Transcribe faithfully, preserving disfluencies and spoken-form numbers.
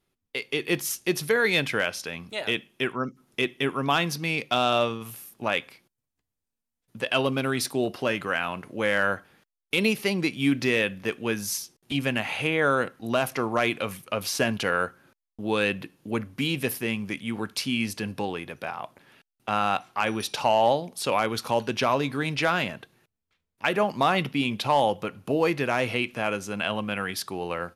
it, it's it's very interesting. Yeah. It it it it reminds me of like the elementary school playground where anything that you did that was even a hair left or right of, of center would would be the thing that you were teased and bullied about. Uh, I was tall, so I was called the Jolly Green Giant. I don't mind being tall, but boy, did I hate that as an elementary schooler.